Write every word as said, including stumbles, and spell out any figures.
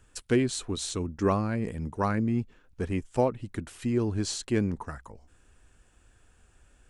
His face was so dry and grimy that he thought he could feel his skin crackle.